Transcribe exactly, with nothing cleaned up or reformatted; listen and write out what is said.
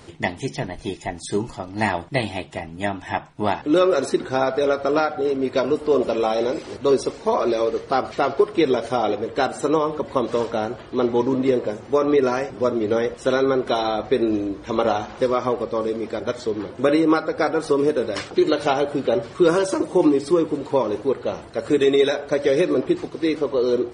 ดังที่เจ้าหน้าที่ขั้นสูงของลาวได้ให้การยอมรับว่าเรื่องอันสินค้าแต่ละตลาดนี้มีการลดต้นกันหลายนั้นโดยเฉพาะแล้วตามตามกฎเกณฑ์ราคาแล้วเป็นการสนองกับความต้องการมันบ่ดุลเดียงกันบ่มีหลายบ่มีน้อยฉะนั้นมันก็เป็นธรรมดาแต่ว่าเฮาก็ต้องได้มีการดัดสมบัดนี้มาตรการดัดสมเฮ็ดได้ติดราคาให้คือกันเพื่อให้สังคมนี่ช่วยคุ้มครองและกวดกาก็คือในนี้แหละเขาจะเฮ็ดมันผิดปกติเขาก็เอิ้น